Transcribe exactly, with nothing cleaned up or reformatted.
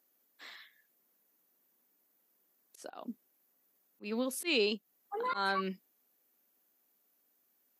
So we will see. Um,